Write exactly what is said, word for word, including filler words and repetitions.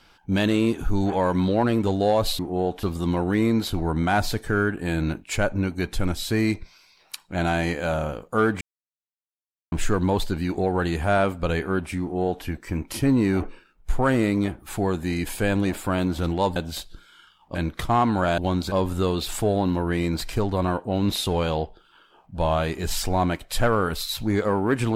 Many who are mourning the loss of the Marines who were massacred in Chattanooga, Tennessee. And I uh, urge, I'm sure most of you already have, but I urge you all to continue praying for the family, friends, and loved ones and comrades ones of those fallen Marines killed on our own soil by Islamic terrorists. We originally